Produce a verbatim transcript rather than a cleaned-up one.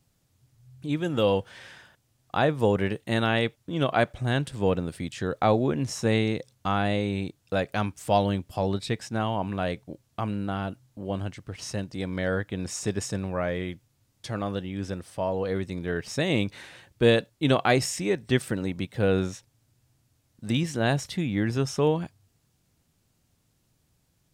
Even though I voted and I, you know, I plan to vote in the future, I wouldn't say I like I'm following politics now. I'm like I'm not one hundred percent the American citizen where I turn on the news and follow everything they're saying. But, you know, I see it differently because these last two years or so